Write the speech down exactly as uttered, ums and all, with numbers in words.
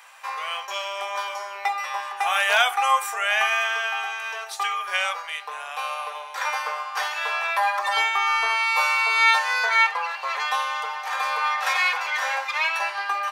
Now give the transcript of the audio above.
I have no friends to help me now.